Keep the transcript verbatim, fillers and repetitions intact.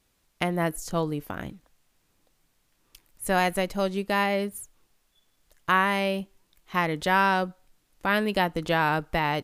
And that's totally fine. So as I told you guys, I had a job, finally got the job that